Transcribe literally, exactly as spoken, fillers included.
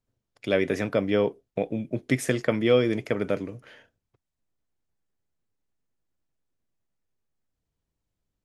Que la habitación cambió, o un, un píxel cambió y tenés que apretarlo.